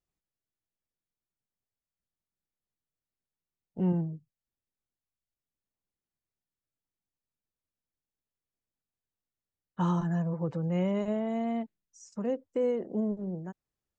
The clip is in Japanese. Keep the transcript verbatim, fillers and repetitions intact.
うん。ああ、なるほどね。それって、うん、な、